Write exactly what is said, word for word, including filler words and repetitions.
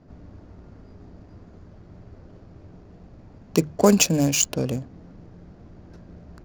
ты конченная что ли